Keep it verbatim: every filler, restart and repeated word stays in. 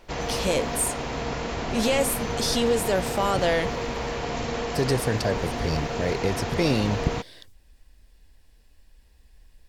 kids. Yes, he was their father. It's a different type of pain, right? It's a pain